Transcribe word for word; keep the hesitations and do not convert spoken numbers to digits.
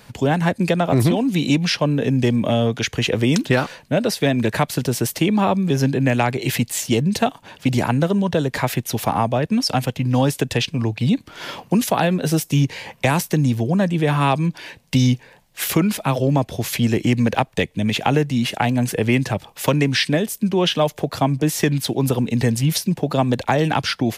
Brüheinheiten-Generation, mhm. wie eben schon in dem äh, Gespräch erwähnt, ja. ne, dass wir ein gekapseltes System haben. Wir sind in der Lage, effizienter wie die anderen Modelle Kaffee zu verarbeiten. Das ist einfach die neueste Technologie. Und vor allem ist es die erste Nivona, die wir haben, die fünf Aromaprofile eben mit abdeckt, nämlich alle, die ich eingangs erwähnt habe. Von dem schnellsten Durchlaufprogramm bis hin zu unserem intensivsten Programm mit allen Abstufungen.